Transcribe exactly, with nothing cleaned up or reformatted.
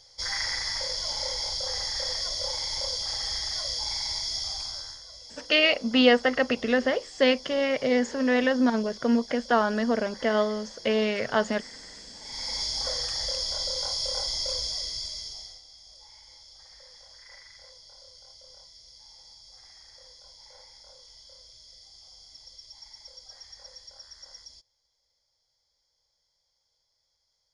Es que vi hasta el capítulo seis. Sé que es uno de los mangos como que estaban mejor rankeados eh, hace...